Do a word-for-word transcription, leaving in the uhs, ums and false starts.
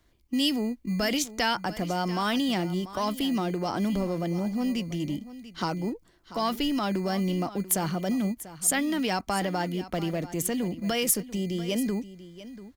ನೀವು ಬರಿಸ್ಟಾ ಅಥವಾ ಮಾಣಿಯಾಗಿ ಕಾಫಿ ಮಾಡುವ ಅನುಭವವನ್ನು ಹೊಂದಿದ್ದೀರಿ ಹಾಗೂ ಕಾಫಿ ಮಾಡುವ ನಿಮ್ಮ ಉತ್ಸಾಹವನ್ನು ಸಣ್ಣ ವ್ಯಾಪಾರವಾಗಿ ಪರಿವರ್ತಿಸಲು ಬಯಸುತ್ತೀರಿ ಎಂದು